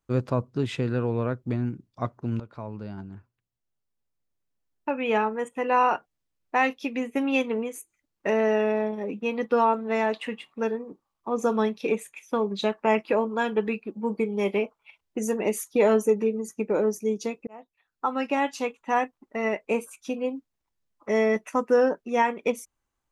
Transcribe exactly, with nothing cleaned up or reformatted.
ve tatlı şeyler olarak benim aklımda kaldı yani. Tabii ya, mesela belki bizim yenimiz e, yeni doğan veya çocukların o zamanki eskisi olacak. Belki onlar da bir, bu günleri bizim eski özlediğimiz gibi özleyecekler. Ama gerçekten e, eskinin e, tadı, yani